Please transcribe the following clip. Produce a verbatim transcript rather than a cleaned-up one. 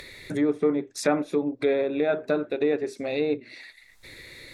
فيو، سونيك، سامسونج، اللي هي التالتة ديت اسمها ايه؟